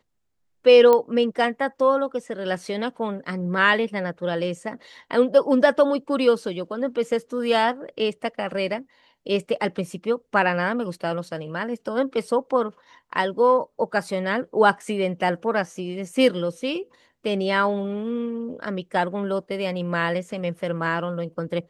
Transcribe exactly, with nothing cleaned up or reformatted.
pero me encanta todo lo que se relaciona con animales, la naturaleza. Ah, Un, un dato muy curioso, yo cuando empecé a estudiar esta carrera, este, al principio para nada me gustaban los animales, todo empezó por algo ocasional o accidental, por así decirlo, ¿sí? Tenía un, a mi cargo un lote de animales, se me enfermaron, lo encontré